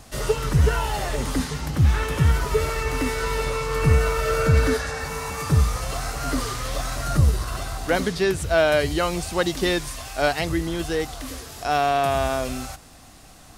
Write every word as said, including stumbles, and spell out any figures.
Rampages, uh, young, sweaty kids, uh, angry music, um,